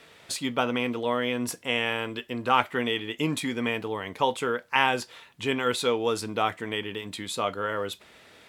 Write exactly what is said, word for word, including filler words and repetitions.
rescued by the Mandalorians and indoctrinated into the Mandalorian culture, as Jyn Erso was indoctrinated into Saw Gerrera's